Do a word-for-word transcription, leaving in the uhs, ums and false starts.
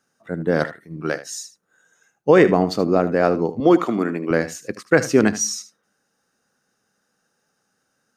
aprender inglés. Hoy vamos a hablar de algo muy común en inglés, expresiones.